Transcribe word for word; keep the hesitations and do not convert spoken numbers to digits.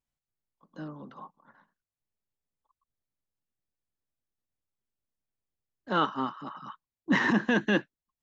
なるほど。あははは。